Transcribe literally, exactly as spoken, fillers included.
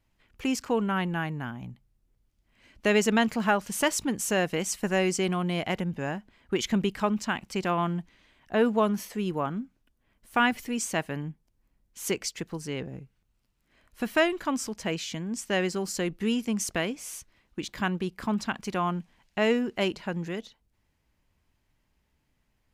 please call nine nine nine. There is a mental health assessment service for those in or near Edinburgh, which can be contacted on oh one three one, five three seven, six zero zero zero. For phone consultations, there is also breathing space, which can be contacted on oh eight hundred,